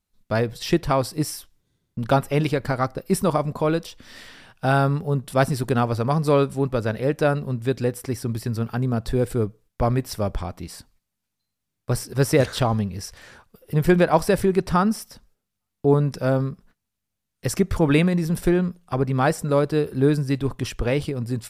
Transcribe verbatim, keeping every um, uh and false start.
Bei Shithouse ist ein ganz ähnlicher Charakter, ist noch auf dem College ähm, und weiß nicht so genau, was er machen soll, wohnt bei seinen Eltern und wird letztlich so ein bisschen so ein Animateur für Bar-Mitzwa-Partys. Was, was sehr charming ist. In dem Film wird auch sehr viel getanzt und ähm, es gibt Probleme in diesem Film, aber die meisten Leute lösen sie durch Gespräche und sind